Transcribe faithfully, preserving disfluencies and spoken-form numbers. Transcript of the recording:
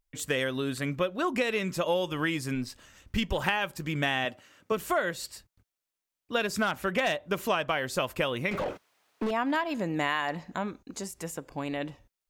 which they are losing. But we'll get into all the reasons people have to be mad. But first, let us not forget the fly by herself Kelly Hinkle. Yeah, I'm not even mad. I'm just disappointed.